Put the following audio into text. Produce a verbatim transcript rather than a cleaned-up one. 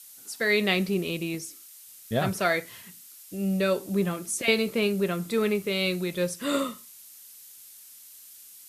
It's very nineteen eighties. Yeah. I'm sorry. No, we don't say anything. We don't do anything. We just...